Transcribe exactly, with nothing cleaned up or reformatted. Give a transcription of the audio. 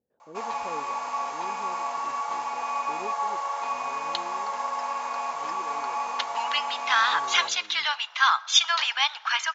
Let me just tell you guys, I really hope it to be true, but it is like 오백 미터, 삼십 킬로미터 신호 위반 과속